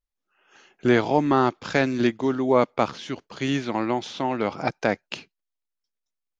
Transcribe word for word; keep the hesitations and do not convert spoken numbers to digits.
Les Romains prennent les Gaulois par surprise en lançant leur attaque.